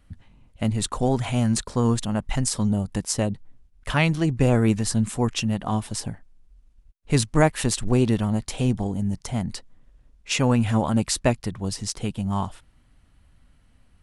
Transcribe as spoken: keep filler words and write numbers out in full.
and his cold hands closed on a pencil note that said, "Kindly bury this unfortunate officer." His breakfast waited on a table in the tent, showing how unexpected was his taking off.